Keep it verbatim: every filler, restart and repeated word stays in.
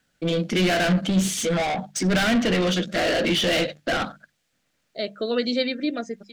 mi intriga tantissimo. Sicuramente devo cercare la ricetta. Ecco, come dicevi prima, se ti